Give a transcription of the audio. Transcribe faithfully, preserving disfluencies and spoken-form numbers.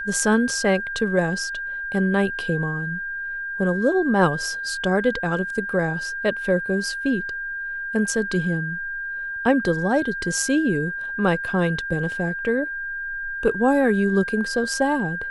The sun sank to rest, and night came on, when a little mouse started out of the grass at Ferko's feet, and said to him, "I'm delighted to see you, my kind benefactor. But why are you looking so sad?"